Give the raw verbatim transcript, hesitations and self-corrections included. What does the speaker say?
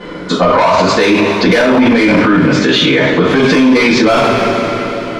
across the state. Together we made improvements this year. With fifteen days left,